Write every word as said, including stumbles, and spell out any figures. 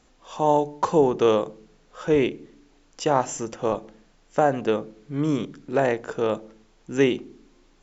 好口的黑加斯特 find me like z